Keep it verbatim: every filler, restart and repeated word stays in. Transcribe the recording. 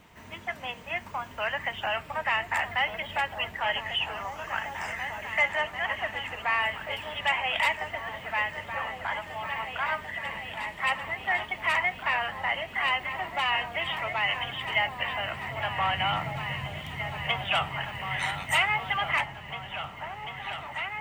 لیگ ملی کنترل فشار خون رو در سراسر کشور تو این تاریخ شروع می‌کنه. فدراسیون پزشکی ورزشی و هیئت پزشکی ورزشی استان هرمزگان تصمیم داره که طرح سراسری ترویج ورزش رو برای مشکلات فشار خون بالا اجرا کنه. در نتیجه ما تصمیم